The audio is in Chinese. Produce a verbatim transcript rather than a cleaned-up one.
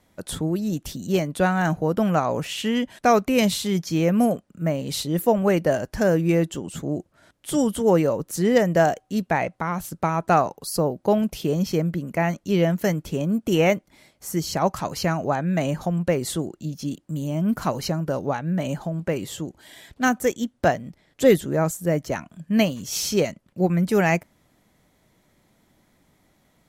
厨艺体验专案活动老师，到电视节目美食风味的特约主厨，著作有职人的一百八十八道手工甜咸饼干一人份甜点，是小烤箱完美烘焙术，以及棉烤箱的完美烘焙术。那这一本最主要是在讲内馅，我们就来